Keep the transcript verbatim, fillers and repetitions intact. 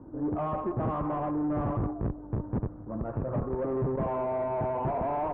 سيئات أعمالنا ونشهد أن لا